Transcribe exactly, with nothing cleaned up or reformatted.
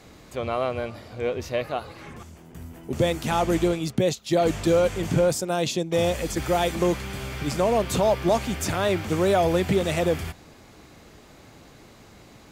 to another and then we got this haircut. Well, Ben Carberry doing his best Joe Dirt impersonation there. It's a great look. He's not on top. Lockie Tame, the Rio Olympian, ahead of